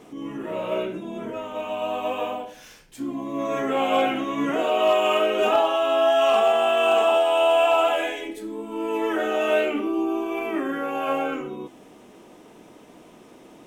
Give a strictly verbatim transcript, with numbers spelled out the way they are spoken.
Turalura, turalura, lai, turalura.